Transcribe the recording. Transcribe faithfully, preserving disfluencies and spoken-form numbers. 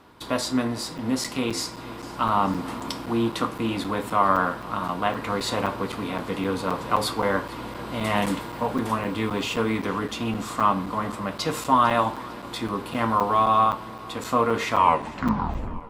specimens. In this case, um, we took these with our uh, laboratory setup, which we have videos of elsewhere. And what we want to do is show you the routine from going from a TIFF file to a camera raw to Photoshop.